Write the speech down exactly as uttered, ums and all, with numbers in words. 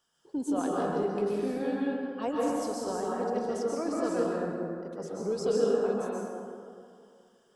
Sein, in dem Gefühl, eins zu sein mit etwas Größerem, etwas Größerem als